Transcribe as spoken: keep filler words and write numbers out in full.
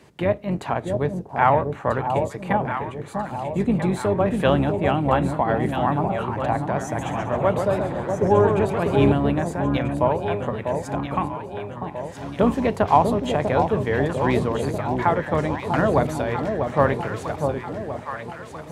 get in touch with our ProtoCase account managers. You can do so by filling out the online inquiry form on the Contact Us section of our website, or just by emailing us at info at protocase dot com. Don't forget to also check out the various resources on powder coating on our website, protocase dot com.